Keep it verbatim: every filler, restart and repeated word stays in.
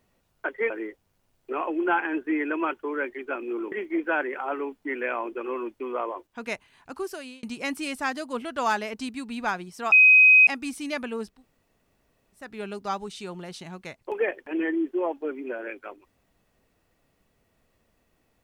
အထက်တွေနော်အခုန N C A လက်မှတ်ထိုးတဲ့ကိစ္စမျိုးလို့ဒီကိစ္စတွေအားလုံးပြည်လဲအောင်ကျွန်တော်တို့ကြိုးစားပါမယ်ဟုတ်ကဲ့အခုဆိုရင်ဒီ N C A စာချုပ်ကိုလွှတ်တော်ကလည်းအတည်ပြုပြီးပါပြီဆိုတော့ M P C နဲ့ဘယ်လိုဆက်ပြီးတော့လုပ်သွားဖို့ရှိအောင်မလဲရှင်ဟုတ်ကဲ့ဟုတ်ကဲ့ N L D ဆိုတော့ဖွဲ့ပြီးလာတဲ့အခါမှာ